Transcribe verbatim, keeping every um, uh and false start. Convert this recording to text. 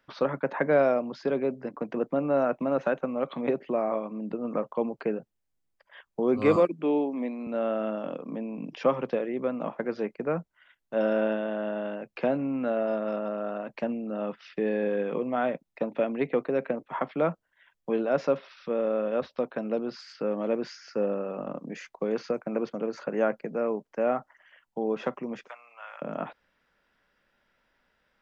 بصراحة كانت حاجة مثيرة جدا، كنت بتمنى أتمنى ساعتها إن الرقم يطلع من ضمن الأرقام وكده. وجه اه. برضو من آه، من شهر تقريبا أو حاجة زي كده. آه، كان آه، كان في، قول معايا، كان في أمريكا وكده، كان في حفلة. وللأسف آه، يا اسطى كان لابس آه، ملابس آه، مش كويسة، كان لابس ملابس خليعة كده وبتاع، وشكله مش كان